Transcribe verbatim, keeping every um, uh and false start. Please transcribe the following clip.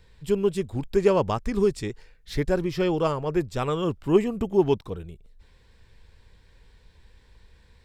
জন্য যে ঘুরতে যাওয়া বাতিল হয়েছে সেটার বিষয়ে ওরা আমাদের জানানোর প্রয়োজনটুকুও বোধ করেনি।